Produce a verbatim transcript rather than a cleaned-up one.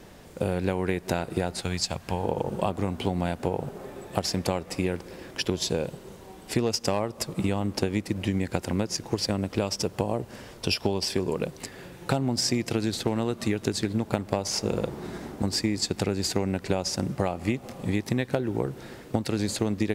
Laureta Jacović apo Agron Plumaj apo arsimtarë të tjerë, kështu që fillestarët janë të vitit dy mijë e katërmbëdhjetë, sikurse janë në klasë të parë të shkollës fillore. Kanë mundësi të regjistrohen edhe të tjerë të cilët nuk kanë pas mundësi që të regjistrohen në klasën pra vit, vitin e kaluar, mund të regjistrohen direkt